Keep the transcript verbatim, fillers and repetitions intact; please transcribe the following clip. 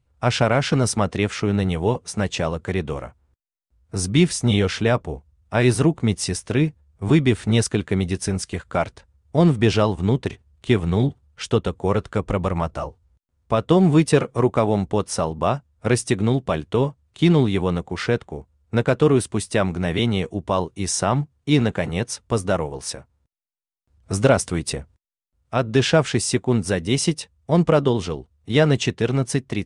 ошарашенно смотревшую на него с начала коридора. Сбив с нее шляпу, а из рук медсестры выбив несколько медицинских карт, он вбежал внутрь, кивнул, что-то коротко пробормотал. Потом вытер рукавом пот со лба, расстегнул пальто, кинул его на кушетку, на которую спустя мгновение упал и сам, и, наконец, поздоровался. «Здравствуйте». Отдышавшись секунд за десять, он продолжил: «Я на четырнадцать тридцать